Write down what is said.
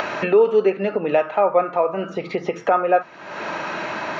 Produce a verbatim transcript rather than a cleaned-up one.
लो जो देखने को मिला था वन थाउजेंड सिक्सटी सिक्स का मिला।